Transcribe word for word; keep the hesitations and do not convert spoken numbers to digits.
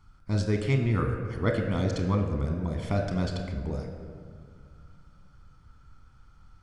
As they came nearer, I recognized in one of the men my fat domestic in black.